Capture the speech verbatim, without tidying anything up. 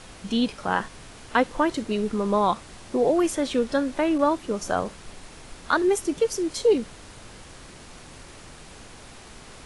Indeed, Claire, I quite agree with mamma, who always says you have done very well for yourself. And Mister Gibson too.